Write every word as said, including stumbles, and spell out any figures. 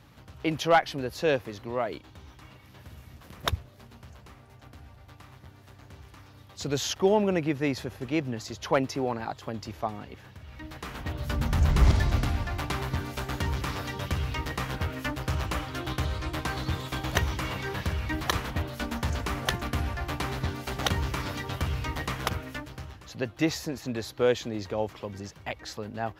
interaction with the turf is great. So the score I'm going to give these for forgiveness is twenty-one out of twenty-five. So the distance and dispersion of these golf clubs is excellent. Now,